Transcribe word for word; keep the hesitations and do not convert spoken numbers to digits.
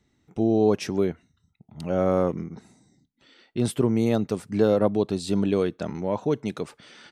почвы, э, инструментов для работы с землей. Там у охотников